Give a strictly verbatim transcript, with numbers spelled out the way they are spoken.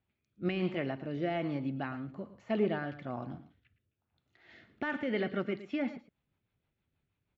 mentre la progenie di Banco salirà al trono. Parte della profezia